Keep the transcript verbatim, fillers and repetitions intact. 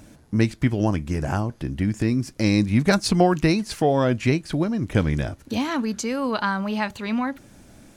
makes people want to get out and do things. And you've got some more dates for uh, Jake's Women coming up. Yeah, we do. Um, we have three more